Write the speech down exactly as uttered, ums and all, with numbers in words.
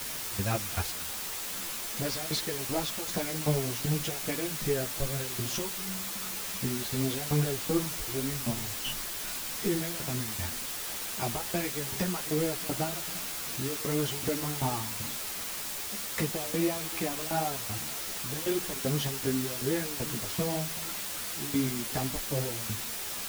edad vasca. Ya sabéis que los vascos tenemos mucha gerencia por el sur y si nos llaman del sur, pues venimos inmediatamente. Aparte de que el tema que voy a tratar, yo creo que es un tema que todavía hay que hablar de él porque no se ha entendido bien lo que pasó y tampoco